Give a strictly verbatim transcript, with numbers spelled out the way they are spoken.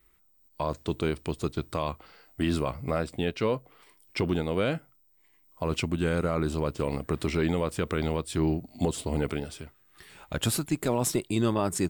A toto je v podstate tá výzva. Nájsť niečo, čo bude nové, ale čo bude aj realizovateľné, pretože inovácia pre inováciu moc toho neprinesie. A čo sa týka vlastne inovácie